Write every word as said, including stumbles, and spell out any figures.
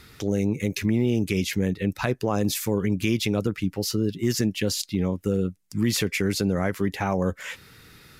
and community engagement and pipelines for engaging other people so that it isn't just, you know, the researchers in their ivory tower